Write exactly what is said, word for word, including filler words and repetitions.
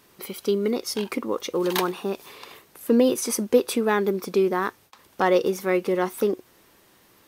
fifteen minutes, so you could watch it all in one hit. For me, it's just a bit too random to do that, but it is very good. I think